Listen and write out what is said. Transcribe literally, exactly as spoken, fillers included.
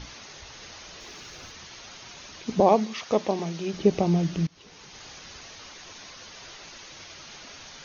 бабушка помогите помогите